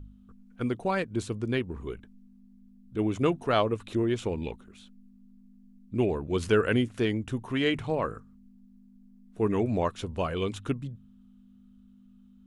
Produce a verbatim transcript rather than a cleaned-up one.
and the quietness of the neighborhood. There was no crowd of curious onlookers, nor was there anything to create horror, for no marks of violence could be